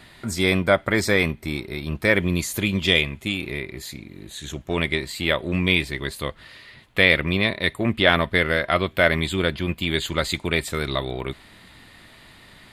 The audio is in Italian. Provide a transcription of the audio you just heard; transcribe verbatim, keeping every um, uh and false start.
Azienda presenti in termini stringenti, eh, si, si suppone che sia un mese questo termine, ecco, un piano per adottare misure aggiuntive sulla sicurezza del lavoro.